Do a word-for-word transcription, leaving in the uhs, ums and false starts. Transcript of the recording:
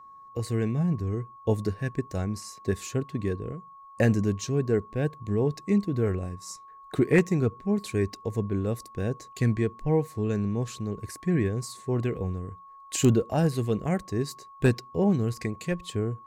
as a reminder of the happy times they've shared together and the joy their pet brought into their lives. Creating a portrait of a beloved pet can be a powerful and emotional experience for their owner. Through the eyes of an artist, pet owners can capture